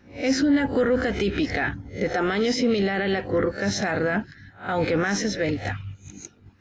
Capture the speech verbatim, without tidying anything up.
Es una curruca típica, de tamaño similar a la curruca sarda, aunque más esbelta.